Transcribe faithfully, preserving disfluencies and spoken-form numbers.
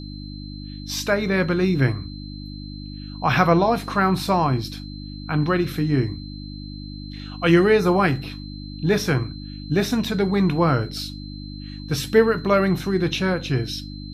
Stay there believing. I have a life crown-sized and ready for you. Are your ears awake? Listen, listen to the wind words, the spirit blowing through the churches.